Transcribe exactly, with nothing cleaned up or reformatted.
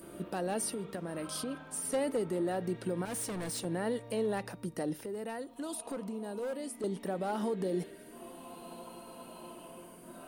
El Palacio Itamaraty, sede de la diplomacia nacional en la capital federal, los coordinadores del trabajo del